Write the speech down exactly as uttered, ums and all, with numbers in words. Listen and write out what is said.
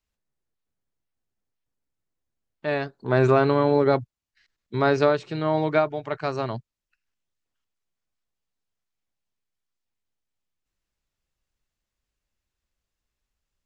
É, mas lá não é um lugar. Mas eu acho que não é um lugar bom pra casar, não.